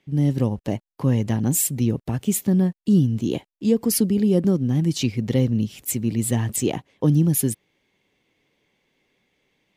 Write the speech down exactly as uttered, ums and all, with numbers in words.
Evrope, koja je danas dio Pakistana i Indije. Iako su bili jedna od najvećih drevnih civilizacija, o njima se